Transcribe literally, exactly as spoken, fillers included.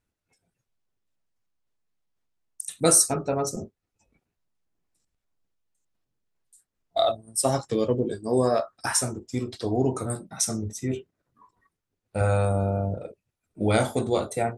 بس فانت مثلا انا انصحك تجربه لان هو احسن بكتير وتطوره كمان احسن بكتير. آه وهياخد وقت يعني.